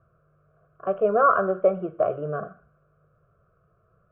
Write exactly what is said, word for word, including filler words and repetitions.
I can well understand his dilemma.